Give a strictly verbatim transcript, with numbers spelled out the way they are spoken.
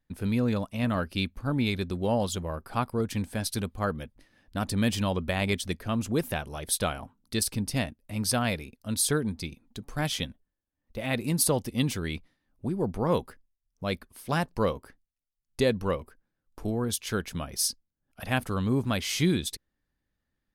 Familial anarchy permeated the walls of our cockroach-infested apartment, not to mention all the baggage that comes with that lifestyle: discontent, anxiety, uncertainty, depression. To add insult to injury, we were broke. Like flat broke. Dead broke. Poor as church mice. I'd have to remove my shoes to